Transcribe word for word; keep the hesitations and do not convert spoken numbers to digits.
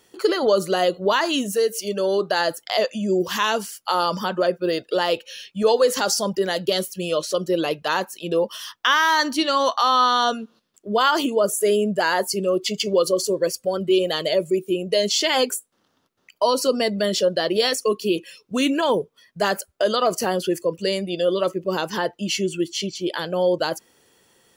was like, why is it, you know, that you have, um, how do I put it? Like, you always have something against me or something like that, you know? And, you know, um, while he was saying that, you know, Chichi was also responding and everything, then Shex also made mention that, yes, okay, we know that a lot of times we've complained, you know, a lot of people have had issues with Chichi and all that.